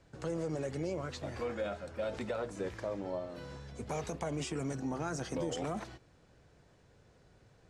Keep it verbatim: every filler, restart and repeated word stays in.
פרים ומנגנים, רק שנייה. הכל ביחד, כי אל תיגע רק זה, הכרנו ה... הכרת פעם מישהו לומד גמרא, זה חידוש, לא?